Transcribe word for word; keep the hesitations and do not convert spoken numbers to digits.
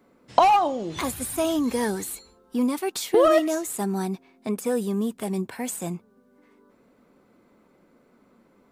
Oh! As the saying goes, you never truly what? know someone until you meet them in person.